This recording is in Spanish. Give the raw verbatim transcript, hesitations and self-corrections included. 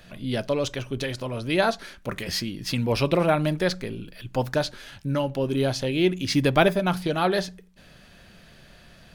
y a todos los que escucháis todos los días, porque si, sin vosotros realmente es que el, el podcast no podría seguir. Y si te parecen accionables,